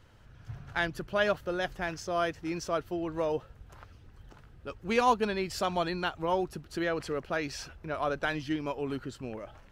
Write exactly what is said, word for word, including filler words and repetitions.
and to play off the left-hand side, the inside forward role. Look, we are going to need someone in that role to, to be able to replace, you know, either Danjuma or Lucas Moura.